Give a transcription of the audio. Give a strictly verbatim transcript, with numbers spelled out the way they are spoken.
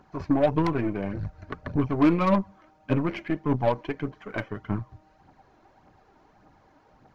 There's a small building there, with a window at which people bought tickets to Africa.